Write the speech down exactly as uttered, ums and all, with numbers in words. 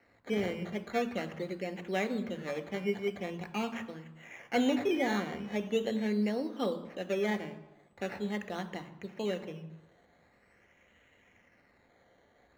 Jim had protested against writing to her till his return to Oxford, and Missus Allen had given her no hopes of a letter till she had got back to Fullerton.